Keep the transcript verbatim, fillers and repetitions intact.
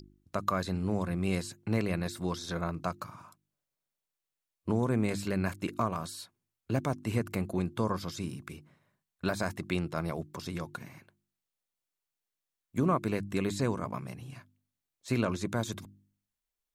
takaisin nuori mies neljännesvuosisadan takaa. Nuori mies lennähti alas, läpätti hetken kuin torsosiipi, läsähti pintaan ja upposi jokeen. Junapiletti oli seuraava menijä. Sillä olisi päässyt